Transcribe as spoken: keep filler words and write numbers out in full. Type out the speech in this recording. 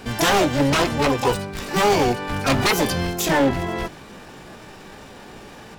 There you might want to just, hey, a visit to